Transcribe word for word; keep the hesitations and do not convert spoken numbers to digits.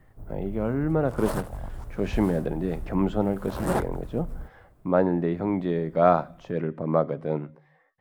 이게 얼마나 그래서 조심해야 되는지 겸손할 것을 얘기하는 거죠. 만일 내 형제가 죄를 범하거든